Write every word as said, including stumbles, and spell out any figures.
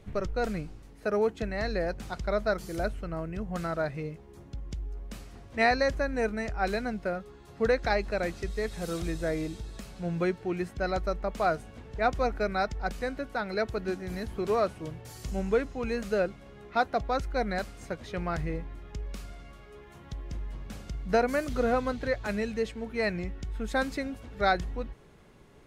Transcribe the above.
प्रकरणी सर्वोच्च न्यायालयात अकरा तारखेला सुनावणी होणार आहे। न्यायालयाचा निर्णय आल्यानंतर पुढे काय करायचे ते ठरवले जाईल। मुंबई पोलीस दलाचा तपास या प्रकरणात अत्यंत चांगल्या पद्धतीने सुरू असून मुंबई पोलीस दल हा तपास करण्यात सक्षम आहे। दरम्यान गृहमंत्री अनिल देशमुख यांनी सुशांत सिंग राजपूत